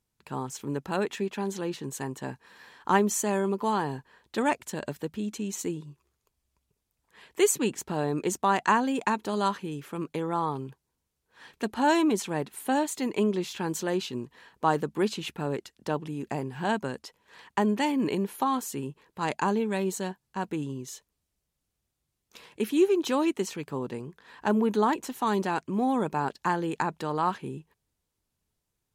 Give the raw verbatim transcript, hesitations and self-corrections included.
Podcast from the Poetry Translation Centre. I'm Sarah Maguire, Director of the P T C. This week's poem is by Ali Abdullahi from Iran. The poem is read first in English translation by the British poet W N Herbert and then in Farsi by Alireza Abiz. If you've enjoyed this recording and would like to find out more about Ali Abdullahi,